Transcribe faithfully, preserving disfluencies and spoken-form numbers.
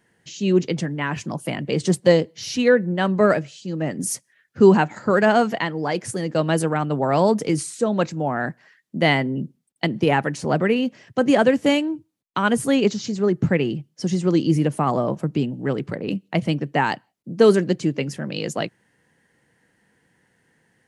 huge international fan base. Just the sheer number of humans who have heard of and like Selena Gomez around the world is so much more than the average celebrity. But the other thing, honestly, it's just she's really pretty. So she's really easy to follow for being really pretty. I think that that those are the two things for me is like